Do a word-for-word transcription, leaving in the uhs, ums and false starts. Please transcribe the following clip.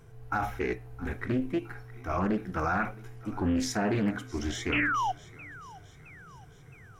Ha fet de crític, teòric de l'art i comissari en exposicions.